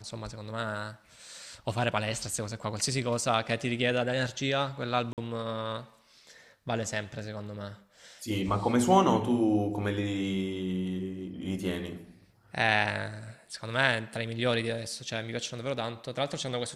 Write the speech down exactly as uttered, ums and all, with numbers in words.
insomma, secondo me, o fare palestra, queste cose qua, qualsiasi cosa che ti richieda dell'energia, quell'album eh, vale sempre, secondo me. Sì, ma come suono tu come li, li tieni? Eh, secondo me è tra i migliori di adesso, cioè mi piacciono davvero tanto. Tra l'altro c'hanno questo